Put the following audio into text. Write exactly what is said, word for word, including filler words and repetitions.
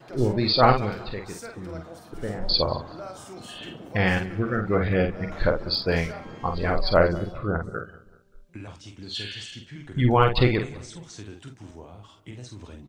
Well, at least I'm going to take it to the bandsaw, and we're going to go ahead and cut this thing on the outside of the perimeter. You want to take it